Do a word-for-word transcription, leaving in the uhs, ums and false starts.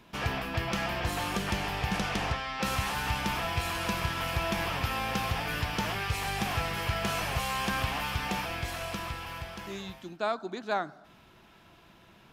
Thì chúng ta cũng biết rằng